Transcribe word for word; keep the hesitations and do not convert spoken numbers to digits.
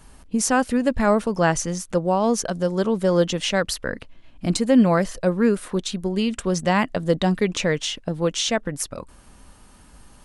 He saw through the powerful glasses the walls of the little village of Sharpsburg, and to the north a roof which he believed was that of the Dunkard church of which Shepherd spoke.